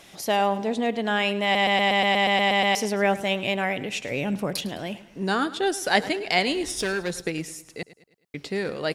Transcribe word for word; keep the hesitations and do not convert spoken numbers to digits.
So there's no denying that this is a real thing in our industry, unfortunately. Not just, I think any service-based industry too. Like